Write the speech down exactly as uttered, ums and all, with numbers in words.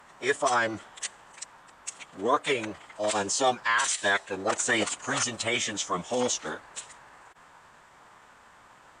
if I'm working on some aspect, and let's say it's presentations from Holster,